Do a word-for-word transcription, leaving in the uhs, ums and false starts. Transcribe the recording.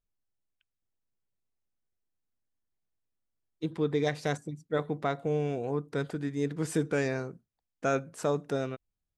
E poder gastar sem se preocupar com o tanto de dinheiro que você tá, tá soltando.